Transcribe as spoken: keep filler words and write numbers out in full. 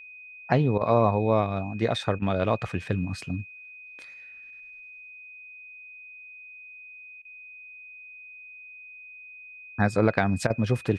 ايوه اه، هو دي اشهر م- لقطة في الفيلم اصلا. عايز اقول لك انا من ساعة ما شفت